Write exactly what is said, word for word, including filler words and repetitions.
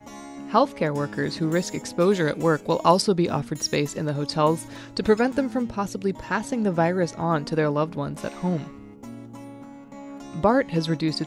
Healthcare workers who risk exposure at work will also be offered space in the hotels to prevent them from possibly passing the virus on to their loved ones at home. BART has reduced its